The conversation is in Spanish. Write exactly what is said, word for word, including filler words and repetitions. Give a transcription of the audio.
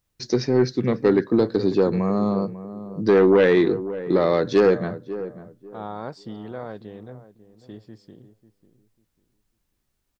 Usted se ha visto una película que se llama The Whale, la ballena. Ah, sí, la ballena. Sí, sí, sí.